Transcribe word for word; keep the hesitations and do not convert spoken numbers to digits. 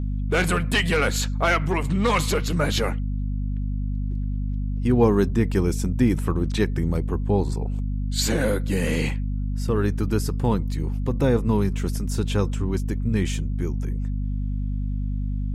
That's ridiculous! I approve no such measure! You are ridiculous indeed for rejecting my proposal. Sergei. Sorry to disappoint you, but I have no interest in such altruistic nation building.